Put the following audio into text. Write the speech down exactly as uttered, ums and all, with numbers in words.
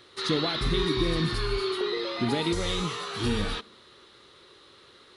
So I pay again. You ready, Rain? Yeah.